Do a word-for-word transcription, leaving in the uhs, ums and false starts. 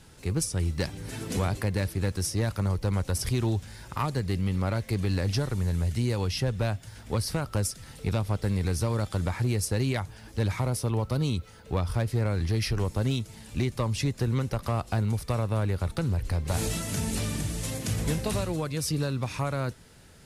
بالصيد. وأكد في ذات السياق أنه تم تسخير عدد من مراكب الجر من المهدية والشابة وصفاقس، إضافة إلى الزورق البحري السريع للحرس الوطني وخيفر الجيش الوطني لتمشيط المنطقة المفترضة لغرق المركب. ينتظر أن يصل البحارة